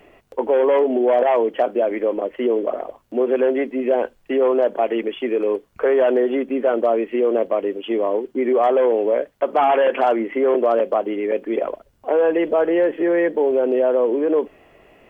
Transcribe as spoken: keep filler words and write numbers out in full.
အကုန်လုံးမူဝါဒကိုချပြပြီးတော့မှစီယုံသွားတာပါမွတ်စလင်ကြီးတည်ဆန့်စီယုံတဲ့ပါတီမရှိသလိုခရစ်ယာန်ကြီးတည်ဆန့်သွားပြီးစီယုံတဲ့ပါတီမရှိပါဘူးပြည်သူအလုံးကိုပဲအသားနဲ့ထားပြီးစီယုံသွားတဲ့ပါတီတွေပဲတွေ့ရပါတယ် အန် အယ် ဒီ ပါတီရဲ့စီယုံရေးပုံစံတွေကတော့ဦးဇင်းတို့